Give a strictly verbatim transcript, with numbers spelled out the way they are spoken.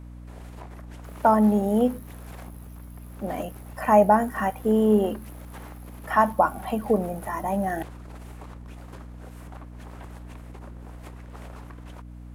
ตอนนี้ ไหนใครบ้างคะที่คาดหวังให้คุณนินจาได้งาน